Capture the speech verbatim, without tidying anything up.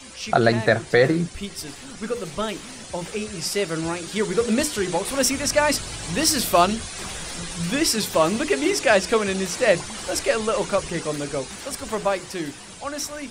a la intemperie. We got the bite of eighty-seven right here. We got the mystery box. Want to see this, guys? This is fun. This is fun. Look at these guys coming in instead. Let's get a little cupcake on the go. Let's go for bite two. Honestly,